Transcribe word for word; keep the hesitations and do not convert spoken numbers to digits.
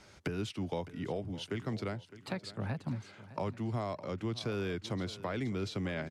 Badestuerock i Aarhus. Velkommen til dig. Tak skal du have, Thomas. Og du har, og du har taget Thomas Spejling med, som er